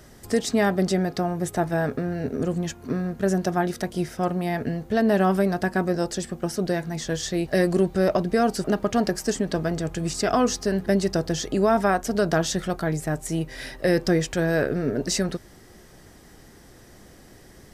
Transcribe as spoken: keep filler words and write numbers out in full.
Stycznia będziemy tą wystawę również prezentowali w takiej formie plenerowej, no tak aby dotrzeć po prostu do jak najszerszej grupy odbiorców. Na początek w styczniu to będzie oczywiście Olsztyn, będzie to też Iława. Co do dalszych lokalizacji, to jeszcze się tu